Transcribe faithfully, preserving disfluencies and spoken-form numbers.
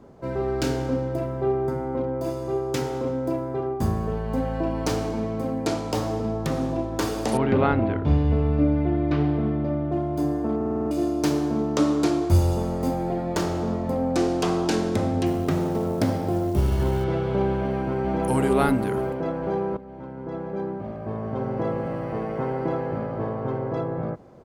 Coriander. Coriander.